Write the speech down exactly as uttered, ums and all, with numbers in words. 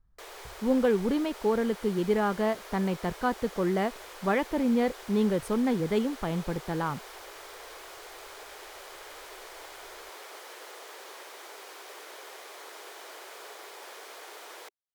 உங்கள் உரிமைகோரலுக்கு எதிராக தன்னை தற்காத்துக் கொள்ள வழக்கறிஞர் நீங்கள் சொன்ன எதையும் பயன்படுத்தலாம்.